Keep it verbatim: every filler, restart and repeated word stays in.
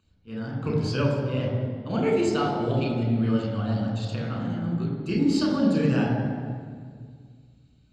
You know? Cooked yourself? Yeah. I wonder if you start walking and then you realise you're not out, just tear, "Oh, yeah, I'm good." Didn't someone do that